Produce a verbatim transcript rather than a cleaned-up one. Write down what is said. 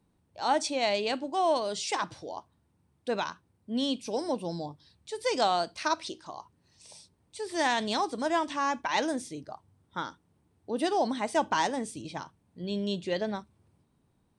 而且也不够炫普，对吧？你琢磨琢磨，就这个 topic， 就是你要怎么让它 balance 一个哈？我觉得我们还是要 balance 一下，你你觉得呢？